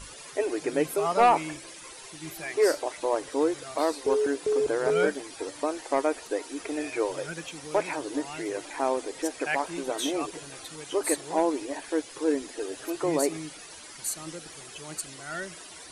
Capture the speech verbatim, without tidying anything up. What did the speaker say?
And we can make some profit. Here at Washable Toys, our workers put their effort into the fun products that you can enjoy. Watch how the mystery of how the Jester boxes are made. Look at all the effort put into the Twinkle Light.